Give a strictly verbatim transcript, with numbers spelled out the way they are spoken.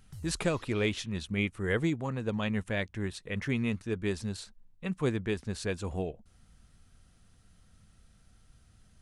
This calculation is made for every one of the minor factors entering into the business and for the business as a whole.